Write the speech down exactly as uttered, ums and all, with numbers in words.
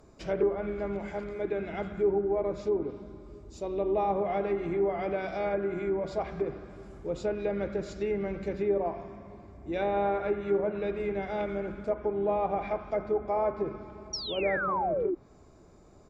أشهد أن محمدًا عبده ورسوله صلى الله عليه وعلى آله وصحبه وسلم تسليمًا كثيرًا. يا أيها الذين آمنوا اتقوا الله حق تقاته ولا تموتن